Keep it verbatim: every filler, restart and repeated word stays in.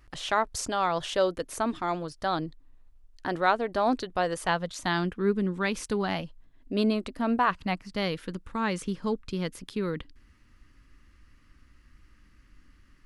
A sharp snarl showed that some harm was done, and rather daunted by the savage sound, Reuben raced away, meaning to come back next day for the prize he hoped he had secured.